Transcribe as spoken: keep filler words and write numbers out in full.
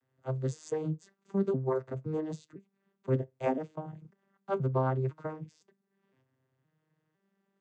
of the saints for the work of ministry, for the edifying of the body of Christ.